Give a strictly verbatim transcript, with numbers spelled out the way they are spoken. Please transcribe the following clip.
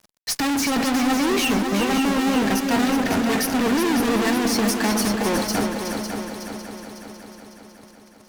Станція Довговійшов була маленька, старенька, як старовинна дерев'яна сільська церковця.